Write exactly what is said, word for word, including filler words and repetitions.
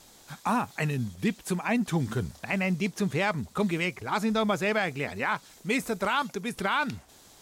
Ah, einen Dip zum Eintunken. Nein, einen Dip zum Färben. Komm, geh weg. Lass ihn doch mal selber erklären, ja? Mister Trump, du bist dran.